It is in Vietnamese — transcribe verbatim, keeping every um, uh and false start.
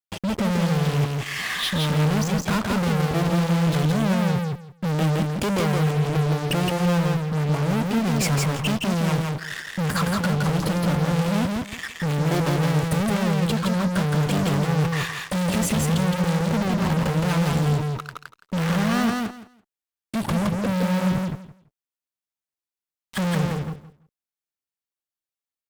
Thế thôi rồi nó sẽ có cái đường dĩ cái đường kia mỗi cái đường sợi sợi khác nhau, không có cần phải chọn chọn hết. Bây giờ mình tính lên chứ không có cần cần thiết định nó sẽ sẽ những cái đường bạn cùng nhau này. Đó, nó cũng